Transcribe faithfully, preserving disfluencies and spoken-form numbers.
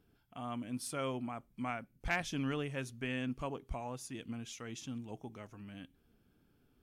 Um, and so my, my passion really has been public policy, administration, local government.